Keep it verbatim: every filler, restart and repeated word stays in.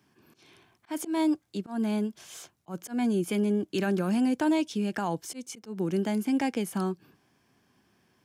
하지만 이번엔 어쩌면 이제는 이런 여행을 떠날 기회가 없을지도 모른다는 생각에서